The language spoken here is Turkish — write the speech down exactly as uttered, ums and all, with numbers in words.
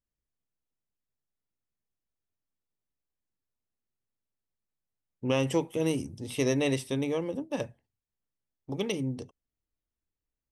Ben çok yani şeylerin eleştirilerini görmedim de. Bugün de indi.